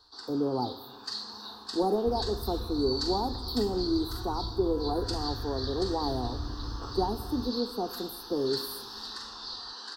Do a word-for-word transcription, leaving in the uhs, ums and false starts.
in their life. Whatever that looks like for you, what can you stop doing right now for a little while just to give yourself some space